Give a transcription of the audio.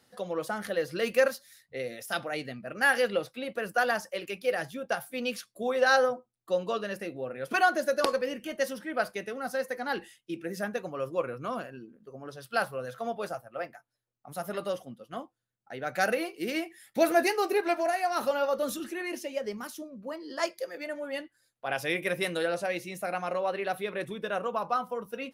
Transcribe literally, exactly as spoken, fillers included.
como Los Ángeles Lakers, eh, está por ahí Denver Nuggets, los Clippers, Dallas, el que quieras, Utah, Phoenix, cuidado con Golden State Warriors. Pero antes te tengo que pedir que te suscribas, que te unas a este canal y precisamente como los Warriors, ¿no? El, como los Splash Brothers. ¿Cómo puedes hacerlo? Venga, vamos a hacerlo todos juntos, ¿no? Ahí va Curry y pues metiendo un triple por ahí abajo en el botón suscribirse y además un buen like que me viene muy bien para seguir creciendo. Ya lo sabéis, Instagram arroba Adri La Fiebre, Twitter arroba Banford tres